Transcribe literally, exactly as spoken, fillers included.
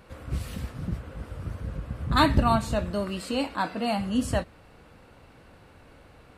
આ ત્રણ શબ્દો વિશે આપણે અહીં